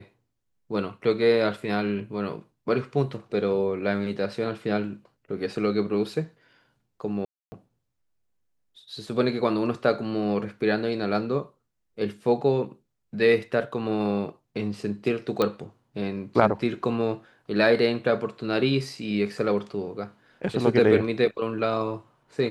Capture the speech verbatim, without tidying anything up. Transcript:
Bueno, creo que al final, bueno, varios puntos, pero la meditación al final, lo que eso es lo que produce, como se supone que cuando uno está como respirando e inhalando, el foco debe estar como en sentir tu cuerpo, en Claro, sentir como el aire entra por tu nariz y exhala por tu boca. eso es lo Eso que te leí. permite, por un lado, sí.